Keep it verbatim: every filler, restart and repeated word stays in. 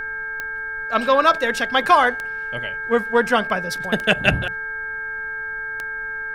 I'm going up there. Check my card. Okay. We're we're drunk by this point.